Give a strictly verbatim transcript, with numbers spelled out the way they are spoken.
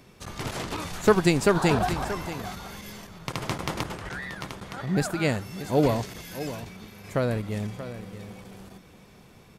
Serpentine, serpentine, serpentine, serpentine. I missed again. Missed oh well. Again. Oh well. Try that again. Try that again.